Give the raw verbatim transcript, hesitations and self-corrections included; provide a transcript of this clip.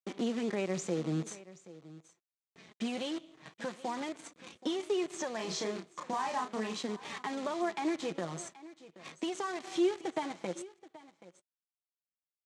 even greater savings. Beauty, performance, easy installation, quiet operation, and lower energy bills. These are a few of the benefits